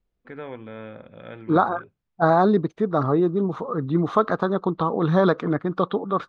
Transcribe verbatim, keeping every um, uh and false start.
كده ولا اقل لا، ولا؟ اقل بكتير. ده هي دي المف... دي مفاجأة تانية كنت هقولها لك، انك انت تقدر